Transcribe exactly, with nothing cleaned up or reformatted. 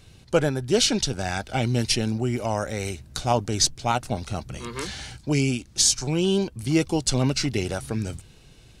But in addition to that, I mentioned we are a cloud-based platform company. Mm-hmm. We stream vehicle telemetry data from the